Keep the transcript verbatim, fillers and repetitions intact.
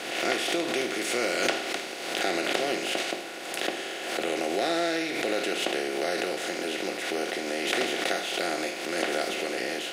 I still do prefer hammered coins. I don't know why, but I just do. I don't think there's much work in these. These are cast, aren't they? Maybe that's what it is.